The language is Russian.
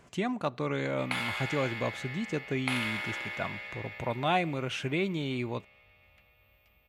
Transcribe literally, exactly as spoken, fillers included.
тем, которые хотелось бы обсудить. Это и если там про, про найм и расширение, и вот